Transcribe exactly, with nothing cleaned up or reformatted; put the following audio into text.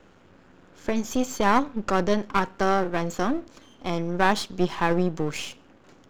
Francis Seow, Gordon Arthur Ransome, and Rash Behari Bose.